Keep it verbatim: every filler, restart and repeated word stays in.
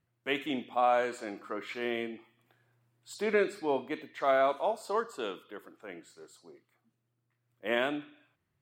baking pies and crocheting, students will get to try out all sorts of different things this week. And